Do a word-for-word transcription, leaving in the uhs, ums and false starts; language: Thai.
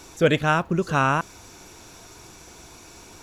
สวัสดีครับคุณลูกค้า